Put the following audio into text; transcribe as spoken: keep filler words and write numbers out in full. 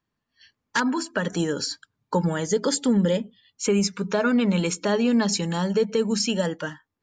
Ambos partidos, como es de costumbre, se disputaron en el Estadio Nacional de Tegucigalpa.